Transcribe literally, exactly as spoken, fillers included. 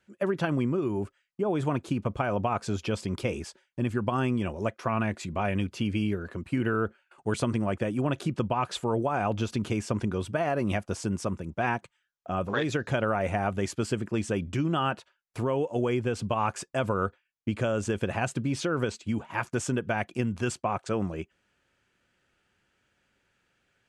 every time we move, you always want to keep a pile of boxes just in case. And if you're buying, you know, electronics, you buy a new T V or a computer or something like that, you want to keep the box for a while just in case something goes bad and you have to send something back. Uh, the right. laser cutter I have, they specifically say, do not throw away this box ever, because if it has to be serviced, you have to send it back in this box only.